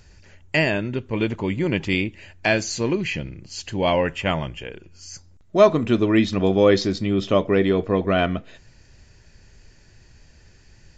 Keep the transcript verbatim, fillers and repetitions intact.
and political unity as solutions to our challenges. Welcome to the Reasonable Voices News Talk radio program.